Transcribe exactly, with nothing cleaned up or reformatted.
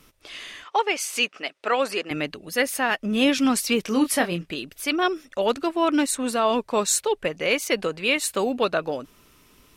Ove sitne, prozirne meduze sa nježno svjetlucavim pipcima odgovorne su za oko sto pedeset do dvjesto uboda godišnje.